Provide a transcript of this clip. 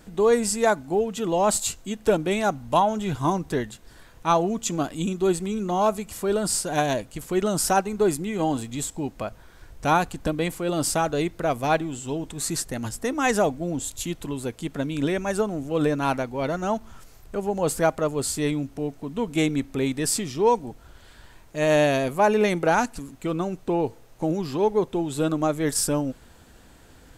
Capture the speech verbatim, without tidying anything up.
dois e a Gold Lost e também a Bounty Hunted. A última em dois mil e nove, que foi, lança, é, que foi lançada em dois mil e onze, desculpa, tá? Que também foi lançado aí para vários outros sistemas. Tem mais alguns títulos aqui para mim ler, mas eu não vou ler nada agora não. Eu vou mostrar para você aí um pouco do gameplay desse jogo. É, vale lembrar que, que eu não tô com o jogo, eu tô usando uma versão